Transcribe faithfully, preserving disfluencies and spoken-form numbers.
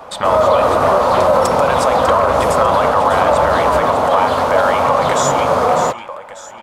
Smells like, but it's like dark. It's not like a raspberry. It's like a blackberry, like a sweet, sweet, like a sweet.